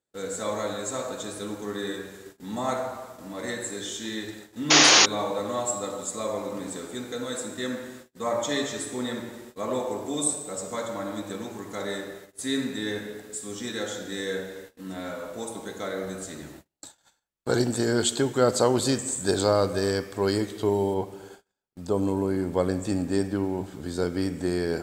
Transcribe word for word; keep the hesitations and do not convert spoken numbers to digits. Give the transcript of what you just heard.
s-au realizat aceste lucruri mari, mărețe și nu spre lauda noastră, dar spre slava lui Dumnezeu. Fiindcă noi suntem doar cei ce spunem la locul pus ca să facem anumite lucruri care țin de slujirea și de postul pe care îl deținem. Părinte, știu că ați auzit deja de proiectul domnului Valentin Dediu vis-a-vis de